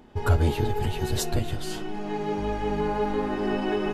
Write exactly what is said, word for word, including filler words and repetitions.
cabello de brillos destellos.